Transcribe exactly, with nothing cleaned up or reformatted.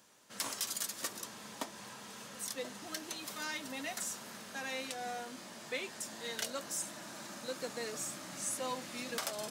It's been twenty-five minutes that I uh, baked, and looks, look at this, so beautiful.